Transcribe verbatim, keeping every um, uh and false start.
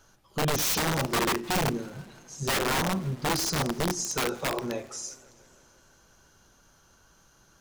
Rue des Champs de l'Épine, zéro un, deux cent dix Ornex